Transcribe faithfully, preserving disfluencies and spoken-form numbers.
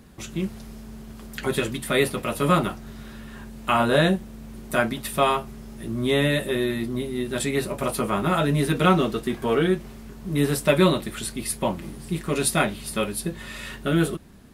chociaż bitwa jest opracowana, ale ta bitwa nie, nie, znaczy jest opracowana, ale nie zebrano do tej pory, nie zestawiono tych wszystkich wspomnień. Z nich korzystali historycy. Natomiast